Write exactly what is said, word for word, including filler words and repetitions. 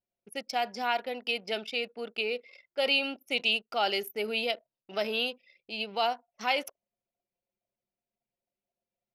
शिक्षा झारखंड के जमशेदपुर के करीम सिटी कॉलेज से हुई है। वहीं ये वह हाई